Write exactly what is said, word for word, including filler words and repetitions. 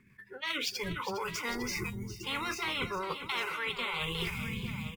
Most important, he was able every day.